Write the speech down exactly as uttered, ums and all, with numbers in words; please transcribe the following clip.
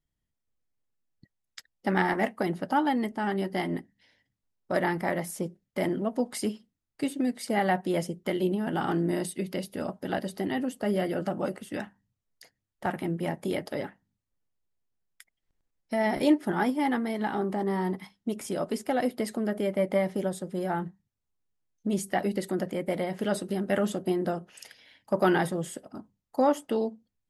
Tämä verkkoinfo tallennetaan, joten voidaan käydä sitten lopuksi kysymyksiä läpi ja sitten linjoilla on myös yhteistyöoppilaitosten edustajia, joilta voi kysyä tarkempia tietoja. Infon aiheena meillä on tänään, miksi opiskella yhteiskuntatieteitä ja filosofiaa, mistä yhteiskuntatieteiden ja filosofian perusopinto kokonaisuus koostuu